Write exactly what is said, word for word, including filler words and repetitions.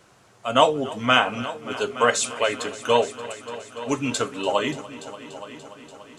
An old man with a breastplate of gold wouldn't have lied.